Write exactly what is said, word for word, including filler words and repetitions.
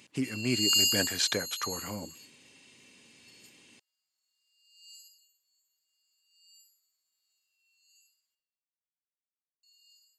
He immediately bent his steps toward home.